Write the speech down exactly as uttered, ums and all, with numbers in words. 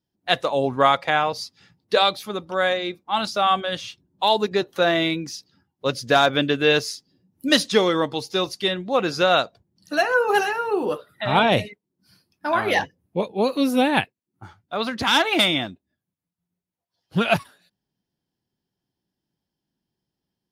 at the Old Rock House. Dogs for the Brave, Honest Amish, all the good things. Let's dive into this. Miss Joey Rumpelstiltskin, what is up? Hello, hello. Hi. Hey. How are uh, you? What What was that? That was her tiny hand.